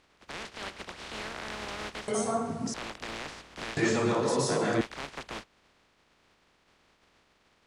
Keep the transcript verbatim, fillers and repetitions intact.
This one?